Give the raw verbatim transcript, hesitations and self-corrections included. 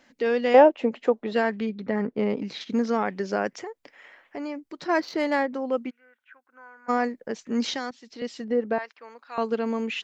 De öyle ya, çünkü çok güzel bir giden e, ilişkiniz vardı zaten. Hani bu tarz şeyler de olabilir. Çok normal. As- Nişan stresidir. Belki onu kaldıramamış.